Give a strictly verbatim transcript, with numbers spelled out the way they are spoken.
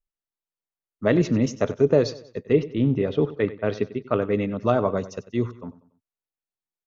Välisminister tõdes, et Eesti-India suhteid pärsib pikale veninud laevakaitsjate juhtum.